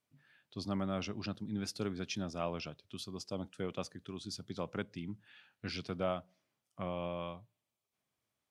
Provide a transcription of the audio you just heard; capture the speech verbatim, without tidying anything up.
To znamená, že už na tom investorovi začína záležať. Tu sa dostávame k tvojej otázke, ktorú si sa pýtal predtým, že teda uh,